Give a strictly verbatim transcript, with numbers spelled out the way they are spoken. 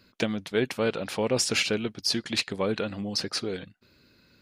damit weltweit an vorderster Stelle bezüglich Gewalt an Homosexuellen.